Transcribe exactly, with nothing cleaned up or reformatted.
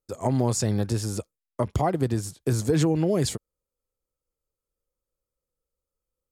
almost saying that this is a part of it is is visual noise for